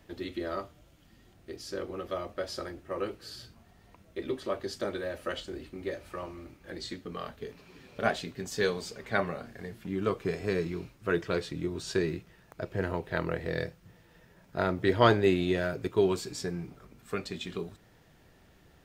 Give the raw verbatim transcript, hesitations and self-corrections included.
a D V R. It's uh, one of our best-selling products. It looks like a standard air freshener that you can get from any supermarket, but actually conceals a camera. And if you look at here, you'll very closely, you will see a pinhole camera here. Um, behind the uh, the gauze, it's in front digital.